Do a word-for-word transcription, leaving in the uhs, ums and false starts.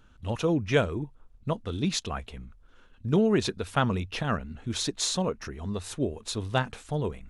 Not old Joe, not the least like him, nor is it the family Charon who sits solitary on the thwarts of that following.